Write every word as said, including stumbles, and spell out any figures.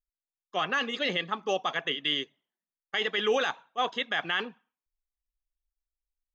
ก่อนหน้านี้ก็จะเห็นทำตัวปกติดีใครจะไปรู้ล่ะว่าคิดแบบนั้น